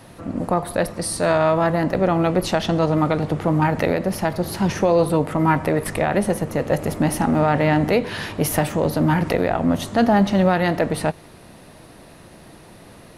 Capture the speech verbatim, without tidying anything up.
გვაქვს ტესტის ვარიანტები, რომლებიც შაშანდელზე მაგალითად უფრო მარტივია და საერთოდ საშუალოზე უფრო მარტივიც კი არის, ესეთია ტესტის მესამე ვარიანტი, ის საშუალოზე მარტივი აღმოჩნდა და დანარჩენი ვარიანტებისა